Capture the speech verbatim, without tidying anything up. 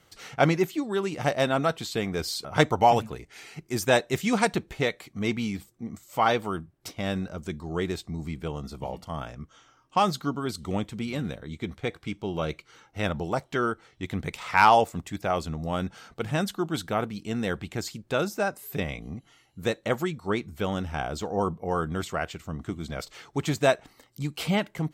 I mean, if you really, and I'm not just saying this hyperbolically, is that if you had to pick maybe five or ten of the greatest movie villains of all time, Hans Gruber is going to be in there. You can pick people like Hannibal Lecter. You can pick Hal from two thousand one. But Hans Gruber's got to be in there because he does that thing that every great villain has, or, or or Nurse Ratched from Cuckoo's Nest, which is that you can't com-